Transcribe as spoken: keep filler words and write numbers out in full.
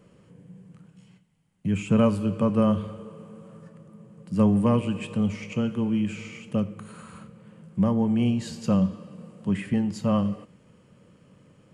Jeszcze raz wypada zauważyć ten szczegół, iż tak mało miejsca poświęca